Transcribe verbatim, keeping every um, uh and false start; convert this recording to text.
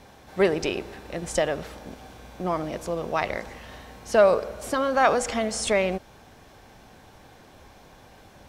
really deep instead of normally it's a little bit wider. So some of that was kind of strained.